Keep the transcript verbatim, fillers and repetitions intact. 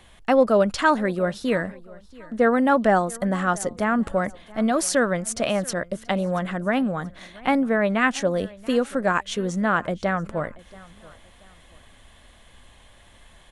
I will go and tell her you are here." There were no bells in the house at Downport, and no servants to answer if anyone had rang one, and very naturally, Theo forgot she was not at Downport.